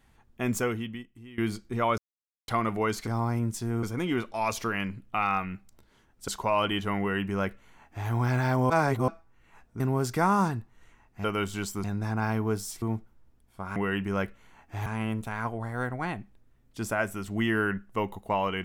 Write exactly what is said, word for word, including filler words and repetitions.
And so he'd be, he was, he always had a tone of voice going to, I think he was Austrian. Um, it's this quality to him where he'd be like, and when I woke up, then was gone. And so there's just this, and then I was fine, where he'd be like, and out where it went. Just has this weird vocal quality.